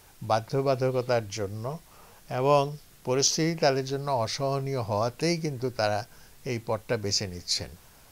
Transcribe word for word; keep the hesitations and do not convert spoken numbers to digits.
বাধ্যবাধকতার জন্য এবং পরিস্থিতি তাদের জন্য অসহনীয় হওয়াতেই কিন্তু তারা এই পথটা বেছে নিচ্ছেন।